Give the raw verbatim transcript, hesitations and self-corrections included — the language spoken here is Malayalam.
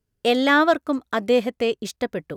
എല്ലാവർക്കും അദ്ദേഹത്തെ ഇഷ്ടപ്പെട്ടു.